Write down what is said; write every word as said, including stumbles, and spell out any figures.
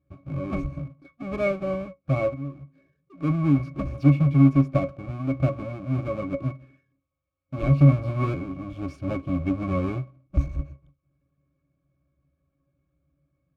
Brawo. Tak, z dziesięć więcej statków, naprawdę nie, nie zawaga. Ja się nie dziwię, że smoki wyginęły.